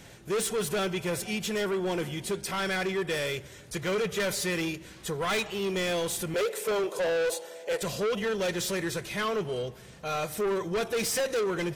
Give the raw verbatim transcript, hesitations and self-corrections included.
This was done because each and every one of you took time out of your day to go to Jeff City, to write emails, to make phone calls, and to hold your legislators accountable uh, for what they said they were going to do.